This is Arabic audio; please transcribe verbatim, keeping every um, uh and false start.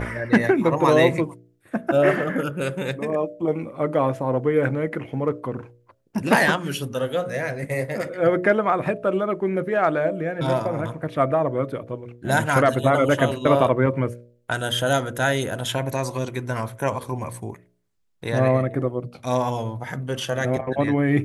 يعني ده حرام بتبقى عليك. باصص، اللي هو اصلا اجعص عربيه هناك الحمار الكر. لا يا عم مش الدرجات دي يعني. انا بتكلم على الحته اللي انا كنا فيها على الاقل، يعني اه الناس فعلا هناك ما اه. كانش عندها عربيات يعتبر، لا يعني احنا الشارع عندنا هنا بتاعنا ما ده كان شاء فيه ثلاث الله. عربيات مثلا. انا الشارع بتاعي انا الشارع بتاعي صغير جدا على فكره، واخره مقفول اه، وانا يعني. كده برضه. اه اه بحب الشارع اللي جدا هو وان يعني. واي.